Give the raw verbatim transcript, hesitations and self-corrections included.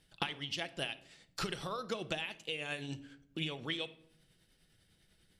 I reject that. Could her go back and, you know, reopen?